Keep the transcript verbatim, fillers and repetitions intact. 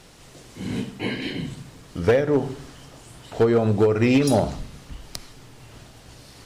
veru kojom gorimo